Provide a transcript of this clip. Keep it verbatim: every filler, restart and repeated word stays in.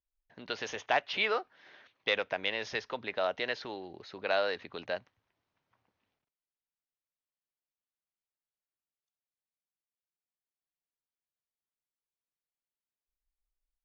Entonces está chido, pero también es, es complicado, tiene su, su grado de dificultad.